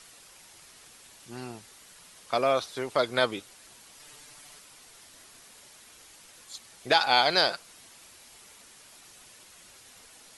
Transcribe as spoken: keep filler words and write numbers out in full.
مم. خلاص شوف اجنبي. لا انا